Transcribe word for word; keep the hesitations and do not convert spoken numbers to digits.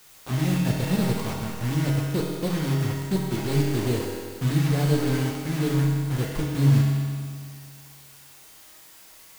A man at the head of the column, and he at the foot, overlaying his foot to raise the hill. And he gathered in three women and a quick movement.